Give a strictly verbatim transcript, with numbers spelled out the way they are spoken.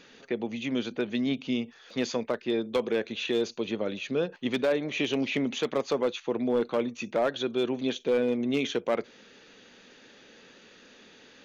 bo widzimy, że te wyniki nie są takie dobre, jakich się spodziewaliśmy i wydaje mi się, że musimy przepracować formułę koalicji tak, żeby również te mniejsze partie